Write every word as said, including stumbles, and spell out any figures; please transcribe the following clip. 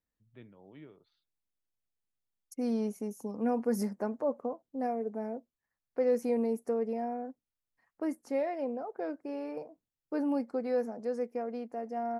de novios. Sí, sí, sí. No, pues yo tampoco, la verdad. Pero sí una historia, pues chévere, ¿no? Creo que, pues muy curiosa. Yo sé que ahorita ya